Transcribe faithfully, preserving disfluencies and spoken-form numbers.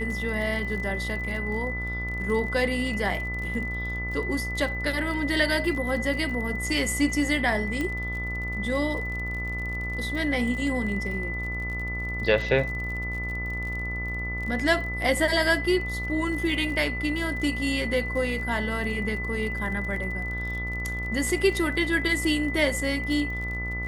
जो है, जो दर्शक है वो रोकर ही जाए। तो उस चक्कर में मुझे लगा कि बहुत जगह बहुत सी ऐसी चीजें डाल दी जो उसमें नहीं होनी चाहिए थी। जैसे मतलब ऐसा लगा कि स्पून फीडिंग टाइप की नहीं होती कि ये देखो ये खा लो और ये देखो ये खाना पड़ेगा। जैसे कि छोटे छोटे सीन थे ऐसे कि